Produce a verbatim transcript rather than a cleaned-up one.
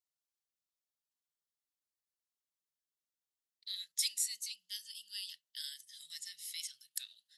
呃，近是近，但是因为呃合欢山非常的高，